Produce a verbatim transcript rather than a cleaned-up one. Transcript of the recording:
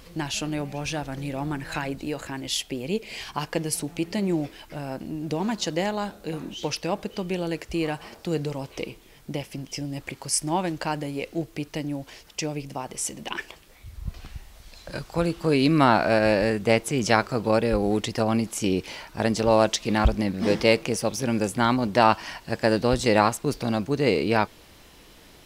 Naš onaj obožavani roman Hajd i Johannes Špiri, a kada su u pitanju domaća dela, pošto je opet to bila lektira, tu je Dorotej definitivno neprikosnoven kada je u pitanju ovih dvadeset dana. Koliko ima dece i đaka gore u čitaonici Aranđelovačke narodne biblioteke, s obzirom da znamo da kada dođe raspust, ona bude jako